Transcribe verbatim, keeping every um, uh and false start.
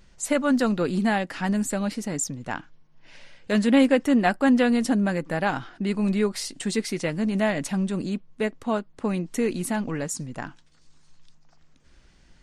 세 번 정도 인하할 가능성을 시사했습니다. 연준의 이 같은 낙관적인 전망에 따라 미국 뉴욕 주식시장은 이날 장중 이백 포인트 이상 올랐습니다.